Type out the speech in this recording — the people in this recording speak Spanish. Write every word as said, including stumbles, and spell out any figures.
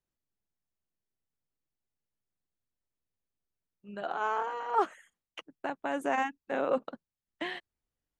No, ¿qué está pasando?